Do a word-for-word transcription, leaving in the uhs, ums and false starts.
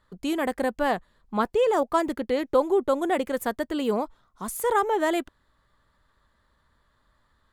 சுத்தியும் நடக்கறப்ப, மத்தியில உக்காந்துகிட்டு டொங்கு டொங்குன்னு அடிக்கற சத்தத்துலயும், அசராம வேலைய